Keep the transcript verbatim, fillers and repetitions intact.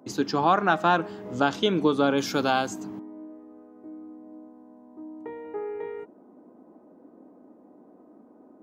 بیست و چهار نفر وخیم گزارش شده است.